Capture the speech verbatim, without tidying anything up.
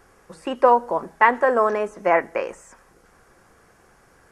Osito con pantalones verdes.